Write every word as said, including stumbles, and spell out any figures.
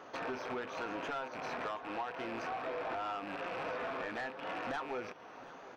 the switch doesn't trust, it's dropping markings, um, and that that was